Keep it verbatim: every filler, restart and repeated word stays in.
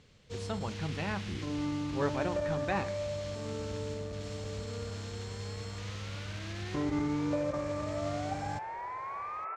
if someone comes after you, or if I don't come back.